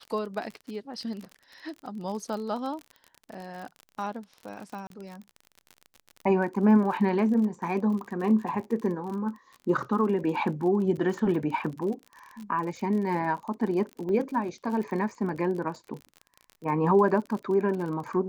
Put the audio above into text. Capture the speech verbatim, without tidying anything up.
أفكار بقى كتير عشان أمّا أوصل لها آآ أعرف أساعده يعني. أيوه تمام، وإحنا لازم نساعدهم كمان في حتّة إن هم يختاروا اللي بيحبوه، يدرسوا اللي بيحبوه، إمم. علشان خاطر يط ويطلع يشتغل في نفس مجال دراسته، يعني هو ده التطوير اللي المفروض